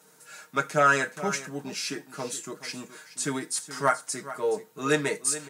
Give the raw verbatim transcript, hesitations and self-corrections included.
Mackay had pushed wooden ship construction to its practical limits,